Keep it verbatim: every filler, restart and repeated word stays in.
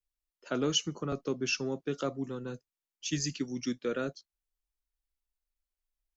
تلاش می‌کند تا به شما بقبولاند چیزی که وجود دارد؟